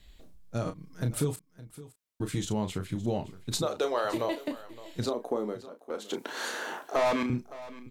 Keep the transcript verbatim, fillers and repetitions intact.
um, and feel and feel refuse to answer if you want. It's not. Don't worry, I'm not. It's not a Cuomo type question. Um,